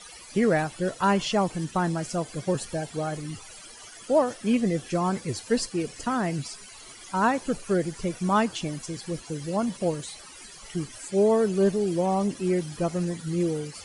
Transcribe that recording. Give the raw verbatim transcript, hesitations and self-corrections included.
Hereafter I shall confine myself to horseback riding, for even if John is frisky at times, I prefer to take my chances with the one horse to four little long-eared government mules